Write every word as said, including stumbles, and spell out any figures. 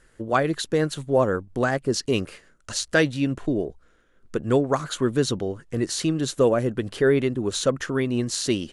A wide expanse of water, black as ink, a Stygian pool, but no rocks were visible, and it seemed as though I had been carried into a subterranean sea.